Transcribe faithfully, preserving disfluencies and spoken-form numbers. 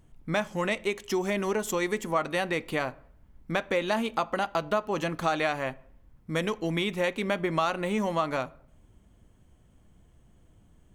ਮੈਂ ਹੁਣੇ ਇੱਕ ਚੂਹੇ ਨੂੰ ਰਸੋਈ ਵਿੱਚ ਵੜਦਿਆਂ ਦੇਖਿਆ। ਮੈਂ ਪਹਿਲਾਂ ਹੀ ਆਪਣਾ ਅੱਧਾ ਭੋਜਨ ਖਾ ਲਿਆ ਹੈ। ਮੈਨੂੰ ਉਮੀਦ ਹੈ ਕਿ ਮੈਂ ਬਿਮਾਰ ਨਹੀਂ ਹੋਵਾਂਗਾ।